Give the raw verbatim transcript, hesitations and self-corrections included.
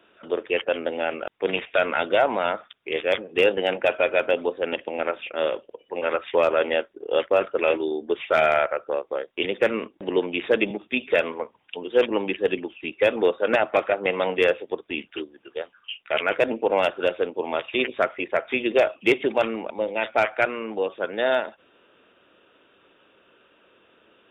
berkaitan dengan penistaan agama, ya kan? Dia dengan kata-kata bahwasanya pengeras uh, pengeras suaranya apa terlalu besar atau apa. Ini kan belum bisa dibuktikan. Menurut saya belum bisa dibuktikan bahwasanya apakah memang dia seperti itu, gitu kan? Karena kan informasi dasar informasi, saksi-saksi juga dia cuma mengatakan bahwasanya